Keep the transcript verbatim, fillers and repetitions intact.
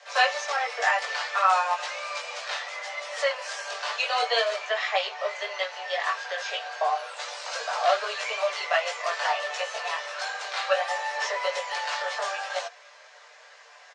So I just wanted to add, um, since you know the the hype of the Nivea aftershave balm, diba? Although you can only buy it online kasi nga wala nang availability for some reason.